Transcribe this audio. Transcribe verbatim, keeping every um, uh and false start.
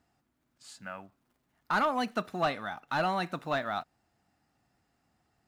Snow. I don't like the polite route. I don't like the polite route.